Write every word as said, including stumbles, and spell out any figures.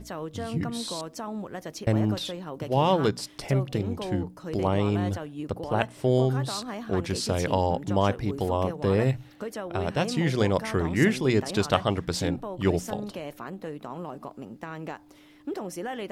就將今個週末咧就設為一個最後嘅期限，就警告佢哋話咧，就如果咧國家黨喺限期之前唔作出回覆嘅話咧，佢就會喺無國家黨聲明底下咧宣佈佢新嘅反對黨內閣名單㗎。咁同時咧，你